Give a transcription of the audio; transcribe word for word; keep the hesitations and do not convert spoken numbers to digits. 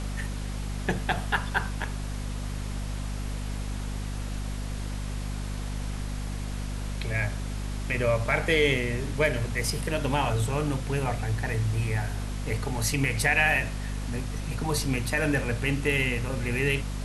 Claro. Pero aparte, bueno, decís que no tomabas, yo no puedo arrancar el día. Es como si me echara, es como si me echaran de repente W D